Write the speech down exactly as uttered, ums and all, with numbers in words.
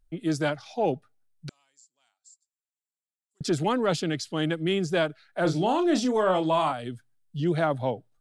is that hope dies last. Which, as one Russian explained, it means that as long as you are alive, you have hope.